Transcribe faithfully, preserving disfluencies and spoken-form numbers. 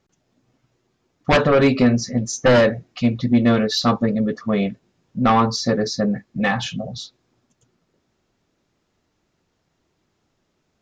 Puerto Ricans instead came to be known as something in between: non-citizen nationals.